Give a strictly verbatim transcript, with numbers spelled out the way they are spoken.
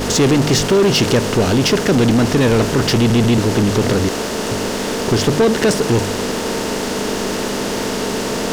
sia eventi storici che attuali, cercando di mantenere l'approccio di dico che mi contraddice. Questo podcast lo